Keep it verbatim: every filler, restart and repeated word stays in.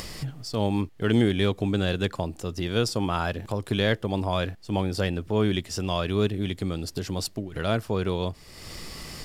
som gjør det mulig å kombinere det kvantitative som er kalkulert, og man har, som Magnus er inne på, ulike scenarioer, ulike mønster som man sporer der for å